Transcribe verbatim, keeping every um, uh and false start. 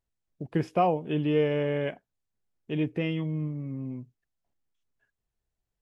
O cristal, ele é, ele tem um,